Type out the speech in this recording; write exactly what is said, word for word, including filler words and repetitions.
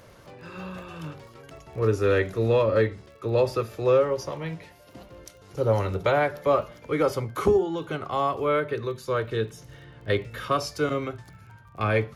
What is it, a, glo a Glossifleur or something? Put that one in the back, but we got some cool looking artwork. It looks like it's a custom I